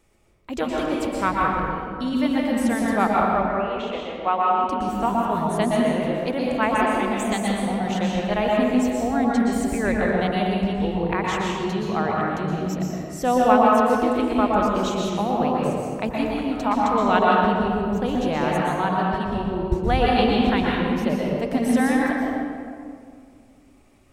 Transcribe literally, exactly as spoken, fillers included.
I don't think it's proper. Even the concerns about appropriation, while we need to be thoughtful and sensitive, it implies a kind of sense of ownership that I think is foreign to the spirit of many of the people who actually do art and do music. So while it's good to think about those issues always, I think when you talk to a lot of the people who play jazz and a lot of the people who play any kind of music, the concerns